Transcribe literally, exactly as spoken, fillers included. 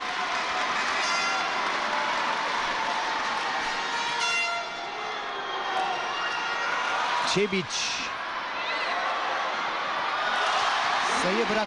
Çebiç. Sayı bırak.